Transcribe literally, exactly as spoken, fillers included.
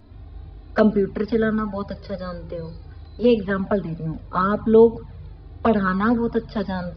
Computer चलाना बहुत अच्छा जानते हो, ये एग्जाम्पल दे रही हूँ। आप लोग पढ़ाना बहुत अच्छा जानते